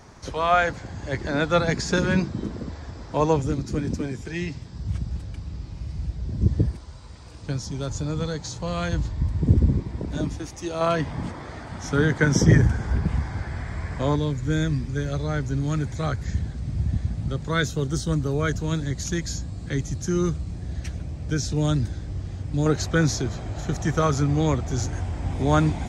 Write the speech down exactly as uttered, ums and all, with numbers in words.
five, another X seven, all of them twenty twenty-three. You can see that's another X five, M fifty i. So you can see all of them, they arrived in one truck. The price for this one, the white one, X six, eighty-two. This one more expensive, fifty thousand more. It is one